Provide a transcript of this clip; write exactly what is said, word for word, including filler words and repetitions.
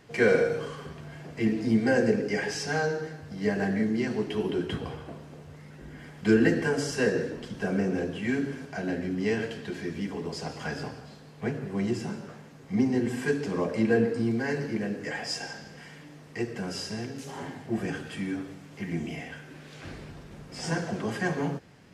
Cœur. Et l'iman et l'ihsan, il y a la lumière autour de toi. De l'étincelle qui t'amène à Dieu à la lumière qui te fait vivre dans sa présence. Oui, vous voyez ça? Min al-fitra ila al-iman ila al-ihsan. Étincelle, ouverture et lumière. C'est ça qu'on doit faire, non?